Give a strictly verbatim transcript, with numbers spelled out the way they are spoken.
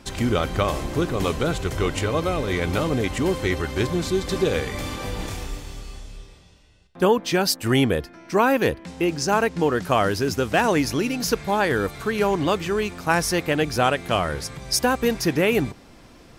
Q dot com. Click on the best of Coachella Valley and nominate your favorite businesses today. Don't just dream it, drive it. Exotic Motor Cars is the Valley's leading supplier of pre-owned luxury, classic, and exotic cars. Stop in today and